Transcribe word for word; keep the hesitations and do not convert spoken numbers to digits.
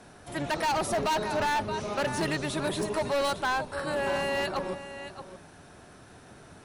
Jestem taka osoba, która bardzo lubi, żeby wszystko było tak